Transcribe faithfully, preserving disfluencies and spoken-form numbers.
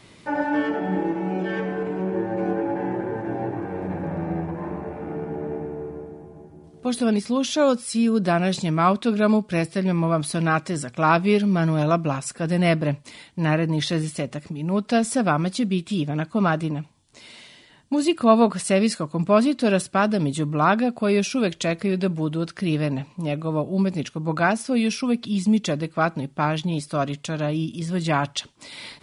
Poštovani slušaoci, u današnjem autogramu predstavljamo vam sonate za klavir Manuela Blasca de Nebre. Narednih šezdesetak minuta sa vama će biti Ivana Komadina. Muzika ovog seviljskog kompozitora spada među blaga koje još uvek čekaju da budu otkrivene. Njegovo umetničko bogatstvo još uvek izmiče adekvatnoj pažnji istoričara i izvođača.